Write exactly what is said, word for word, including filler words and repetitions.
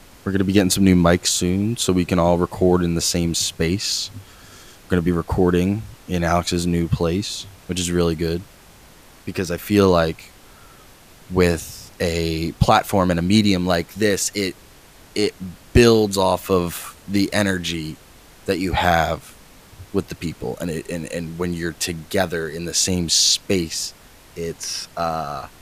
We're going to be getting some new mics soon so we can all record in the same space. We're going to be recording in Alex's new place, which is really good because I feel like with a platform and a medium like this, it it builds off of the energy that you have with the people, and it, and and when you're together in the same space, it's uh